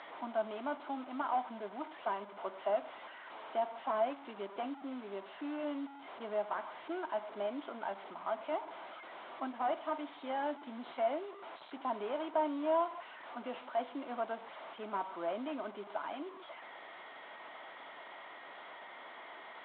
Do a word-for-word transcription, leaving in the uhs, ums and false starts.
Unternehmertum immer auch ein Bewusstseinsprozess, der zeigt, wie wir denken, wie wir fühlen, wie wir wachsen als Mensch und als Marke. Und heute habe ich hier die Michelle Schikaneri bei mir und wir sprechen über das Thema Branding und Design.